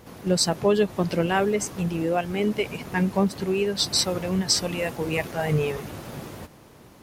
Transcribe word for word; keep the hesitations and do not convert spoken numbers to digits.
Los apoyos controlables individualmente están construidos sobre una sólida cubierta de nieve.